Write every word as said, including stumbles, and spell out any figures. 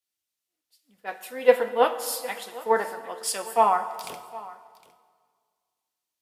You've got three different looks, actually four different looks so far.